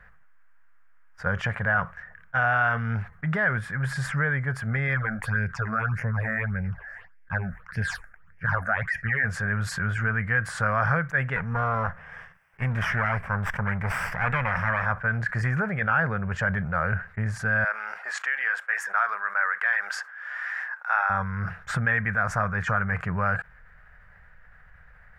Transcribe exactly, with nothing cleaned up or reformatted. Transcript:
So check it out. Um, but yeah, it was it was just really good to meet him and to, to learn from him and and just have that experience, and it was it was really good. So I hope they get more industry icons coming. Because I don't know how it happened, because he's living in Ireland, which I didn't know. His um, his studio is based in Ireland, Romero Games. Um, so maybe that's how they try to make it work.